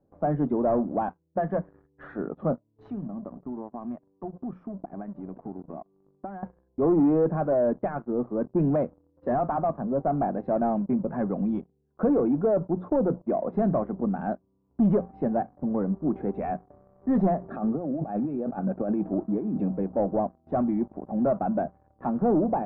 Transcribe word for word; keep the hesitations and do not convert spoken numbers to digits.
三十九点五万，但是尺寸、性能等诸多方面都不输百万级的酷路泽。当然，由于它的价格和定位，想要达到坦克三百的销量并不太容易，可有一个不错的表现倒是不难，毕竟现在中国人不缺钱。日前，坦克五百越野版的专利图也已经被曝光，相比于普通的版本，坦克五百